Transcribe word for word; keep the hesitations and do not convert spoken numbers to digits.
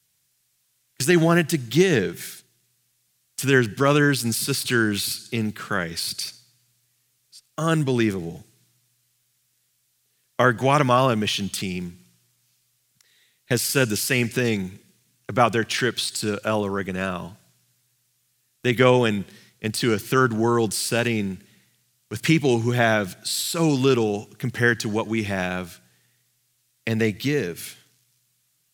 because they wanted to give to their brothers and sisters in Christ. It's unbelievable. Our Guatemala mission team has said the same thing about their trips to El Oregonal. They go in, into a third world setting with people who have so little compared to what we have, and they give.